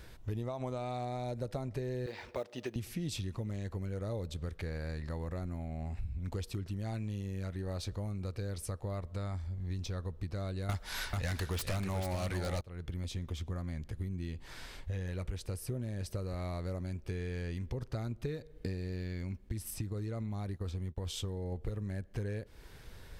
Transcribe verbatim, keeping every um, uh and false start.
Venivamo da, da tante partite difficili come, come l'era oggi, perché il Gavorrano in questi ultimi anni arriva seconda, terza, quarta, vince la Coppa Italia e anche quest'anno, e anche quest'anno arriverà tra le prime cinque sicuramente, quindi eh, la prestazione è stata veramente importante. E un pizzico di rammarico, se mi posso permettere,